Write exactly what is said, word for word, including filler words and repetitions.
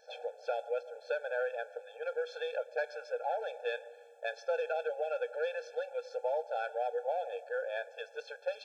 From Southwestern Seminary and from the University of Texas at Arlington, and studied under one of the greatest linguists of all time, Robert Longacre, and his dissertation